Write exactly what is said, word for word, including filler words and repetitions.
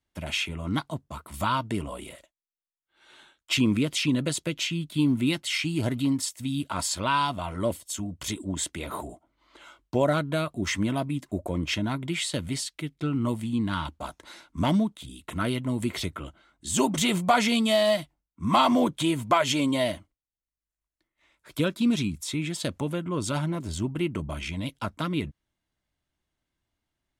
Strašilo, naopak vábilo je. Čím větší nebezpečí, tím větší hrdinství a sláva lovců při úspěchu. Porada už měla být ukončena, když se vyskytl nový nápad. Mamutík najednou vykřikl: Zubři v bažině! Mamuti v bažině! Chtěl tím říci, že se povedlo zahnat zubry do bažiny a tam je